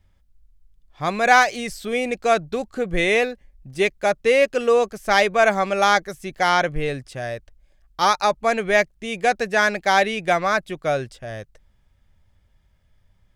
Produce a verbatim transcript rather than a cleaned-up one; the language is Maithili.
हमरा ई सुनि कऽ दुख भेल जे कतेक लोक साइबर हमलाक शिकार भेल छथि आ अपन व्यक्तिगत जानकारी गमा चुकल छथि।